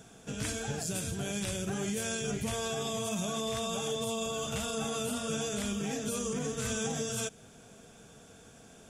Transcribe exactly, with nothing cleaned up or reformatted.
زخم روی پاها